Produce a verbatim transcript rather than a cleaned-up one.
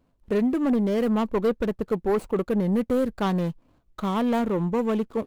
ரெண்டு மணி நேரமா புகைப்படத்துக்கு போஸ் கொடுக்க நின்னுட்டே இருக்கானே, கால்லாம் ரொம்ப வலிக்கும்.